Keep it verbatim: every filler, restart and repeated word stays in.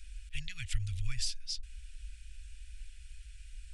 I knew it from the voices.